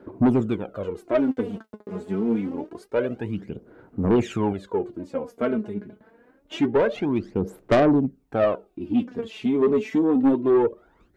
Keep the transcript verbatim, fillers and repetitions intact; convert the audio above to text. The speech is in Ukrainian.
Ми завжди кажемо Сталін та Гітлер розділили Європу. Сталін та Гітлер нарощував військовий потенціал. Сталін та Гітлер. Чи бачилися Сталін та Гітлер? Чи вони чули одне одного